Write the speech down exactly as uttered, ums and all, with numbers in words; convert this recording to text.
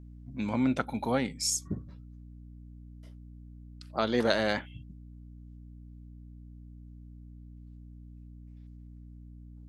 المهم انت تكون كويس. اه ليه بقى؟